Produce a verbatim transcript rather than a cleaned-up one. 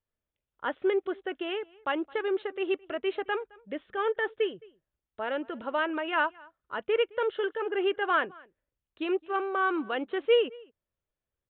अस्मिन् पुस्तके पञ्चविंशतिः प्रतिशतं डिस्कौण्ट् अस्ति, परन्तु भवान् मया अतिरिक्तं शुल्कं गृहीतवान्। किं त्वं मां वञ्चसि?